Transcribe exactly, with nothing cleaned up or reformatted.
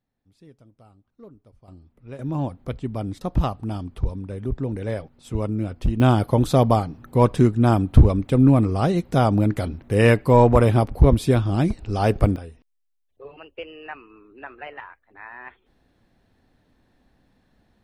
เสียต่างๆล้นตะฟังและมาฮอดปัจจุบันสภาพน้ำท่วมได้ลดลงได้แล้วส่วนเนื้อที่นาของชาวบ้านก็ถูกน้ำท่วมจำนวนหลายเฮกตาร์เหมือนกันแต่ก็บ่ได้รับความเสียหายหลายปานใดโอ้มันเป็นน้ำน้ำไหลหลากนะ